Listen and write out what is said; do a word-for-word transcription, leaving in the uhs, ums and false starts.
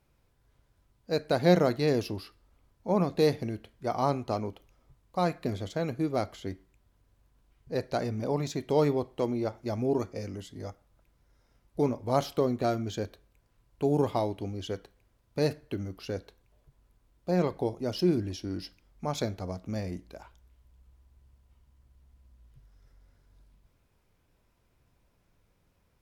että Herra Jeesus on tehnyt ja antanut kaikkensa sen hyväksi, että emme olisi toivottomia ja murheellisia, kun vastoinkäymiset, turhautumiset, pettymykset, pelko ja syyllisyys masentavat meitä.